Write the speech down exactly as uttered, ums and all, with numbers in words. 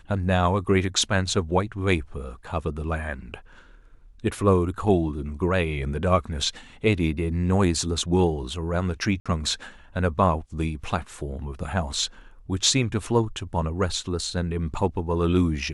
and now a great expanse of white vapor covered the land. It flowed cold and grey in the darkness, eddied in noiseless whirls around the tree trunks and about the platform of the house, which seemed to float upon a restless and impalpable illusion